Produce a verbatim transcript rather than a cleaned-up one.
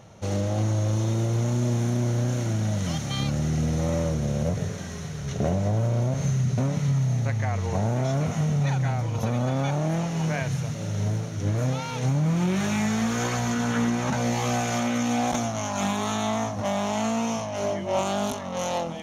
De kár volt. De kár volt. Persze.